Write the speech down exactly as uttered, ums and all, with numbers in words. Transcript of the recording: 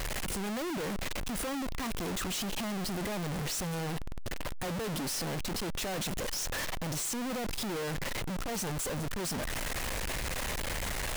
For the remainder, he phoned a package which he handed to the governor, saying, "I beg you, sir, to take charge of this, and to seal it up here in presence of the prisoner."